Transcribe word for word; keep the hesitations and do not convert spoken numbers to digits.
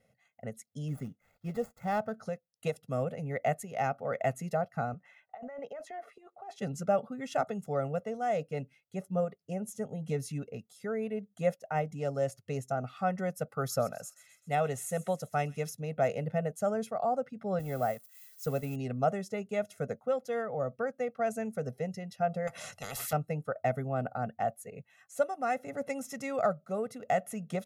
And it's easy. You just tap or click gift mode in your Etsy app or Etsy dot com, and then answer a few questions about who you're shopping for and what they like. And gift mode instantly gives you a curated gift idea list based on hundreds of personas. Now it is simple to find gifts made by independent sellers for all the people in your life. So whether you need a Mother's Day gift for the quilter or a birthday present for the vintage hunter, there is something for everyone on Etsy. Some of my favorite things to do are go to Etsy gift